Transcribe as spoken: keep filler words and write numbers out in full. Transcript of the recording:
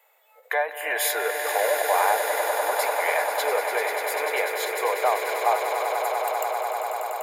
该剧是桐华与吴景元这对经典制作道的二